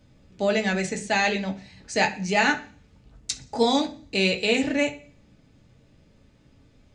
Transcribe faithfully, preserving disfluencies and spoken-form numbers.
polen a veces sale, no. O sea, ya con eh, R